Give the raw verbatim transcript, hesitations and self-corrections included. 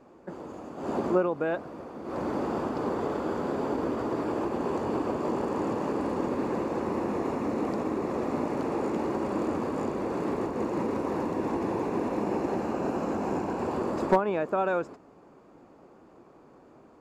a little bit. It's funny, I thought I was